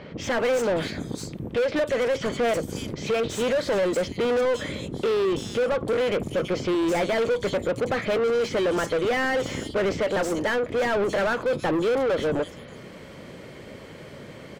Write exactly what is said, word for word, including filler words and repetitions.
Sabremos qué es lo que debes hacer, si hay giros en el destino y qué va a ocurrir, porque si hay algo que te preocupa, Géminis, en lo material, puede ser la abundancia, un trabajo, también nos vemos.